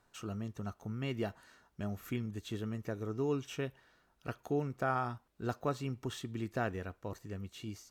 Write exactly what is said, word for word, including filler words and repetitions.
solamente una commedia, ma è un film decisamente agrodolce, racconta la quasi impossibilità dei rapporti di amicizia